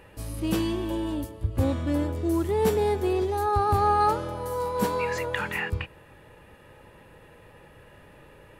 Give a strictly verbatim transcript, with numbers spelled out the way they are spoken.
music dot hack